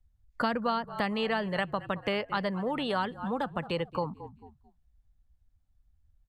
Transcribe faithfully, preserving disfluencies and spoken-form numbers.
கர்வா தண்ணீரால் நிரப்பப்பட்டு அதன் மூடியால் மூடப்பட்டிருக்கும்.